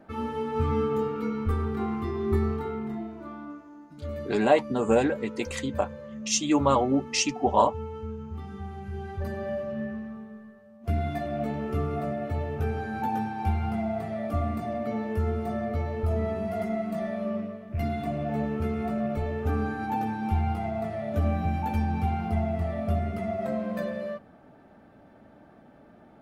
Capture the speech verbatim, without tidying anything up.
Le light novel est écrit par Chiyomaru Shikura.